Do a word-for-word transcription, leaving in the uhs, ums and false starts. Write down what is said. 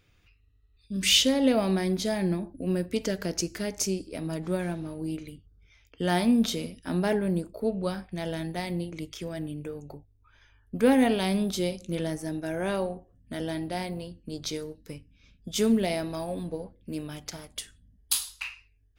Mshale wa manjano umepita katikati ya maduara mawili, la nje ambalo ni kubwa na la ndani likiwa ni ndogo. Duara la nje ni la zambarau na la ndani ni jeupe. Jumla ya maumbo ni matatu.